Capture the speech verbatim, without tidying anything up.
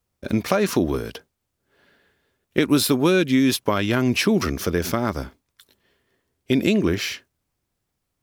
and playful word. It was the word used by young children for their father. In English,